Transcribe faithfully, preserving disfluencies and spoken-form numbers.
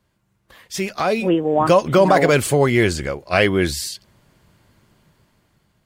See, I go, going back about four years ago, I was